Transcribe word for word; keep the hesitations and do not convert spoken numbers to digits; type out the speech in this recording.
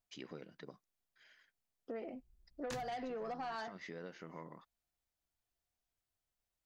体会了，对吧？对，如果来旅游的话，上学的时候。